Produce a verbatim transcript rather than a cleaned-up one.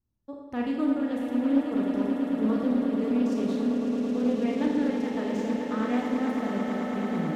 തടി കൊണ്ടുള്ള സ്റ്റൂളിന് പുറത്തോ ഗോതമ്പ് വിതറിയ ശേഷം ഒരു വെള്ളം നിറച്ച കലശം ആരാധനാ സ്ഥലത്ത് വെക്കുന്നു.